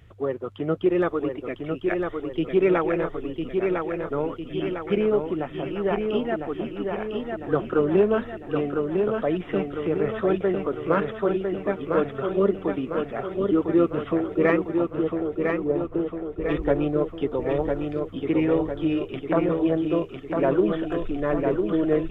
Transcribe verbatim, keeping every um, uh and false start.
que no quiere la política, que no quiere la política, que quiere la buena política, que quiere la buena, no, que quiere la buena. Creo que la salida era política, los problemas, los problemas, los países se resuelven con más política, con mejor política. Yo creo que fue un gran, creo que fue un gran, el camino que tomó, camino y creo que estamos viendo la luz al final del túnel.